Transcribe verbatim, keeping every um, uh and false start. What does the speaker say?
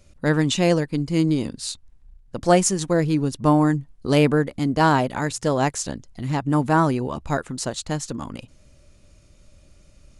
Reverend Shaler continues, "The places where he was born, labored, and died are still extant and have no value apart from such testimony."